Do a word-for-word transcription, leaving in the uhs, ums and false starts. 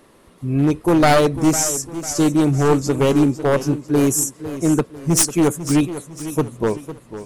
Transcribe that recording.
Nikolai, this stadium holds a very important place in the history of Greek football.